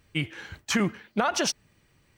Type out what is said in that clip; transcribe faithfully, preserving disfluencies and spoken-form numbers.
to not just